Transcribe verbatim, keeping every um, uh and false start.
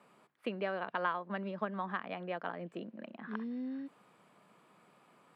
สิ่งเดียวกับเรามันมีคนมองหาอย่างเดียวกับเราจริงๆอะไรอย่างเงี้ยค่ะ